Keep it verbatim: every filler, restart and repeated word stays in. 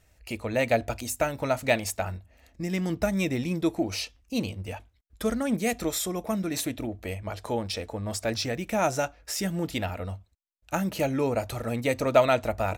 che collega il Pakistan con l'Afghanistan, nelle montagne dell'Hindu Kush, in India. Tornò indietro solo quando le sue truppe, malconce e con nostalgia di casa, si ammutinarono. Anche allora tornò indietro da un'altra parte.